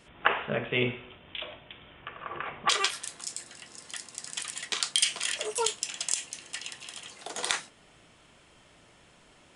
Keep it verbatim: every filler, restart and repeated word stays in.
Sexy.